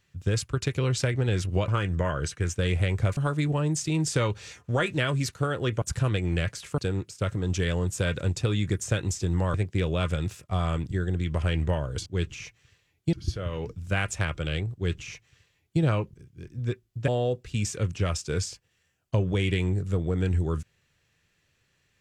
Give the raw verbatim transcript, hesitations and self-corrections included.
this particular segment is what behind bars, because they handcuffed Harvey Weinstein. So right now he's currently what's coming next for him, stuck him in jail and said, until you get sentenced in March, I think the eleventh, um, you're going to be behind bars, which, you know, so that's happening, which, you know, the, the all piece of justice awaiting the women who were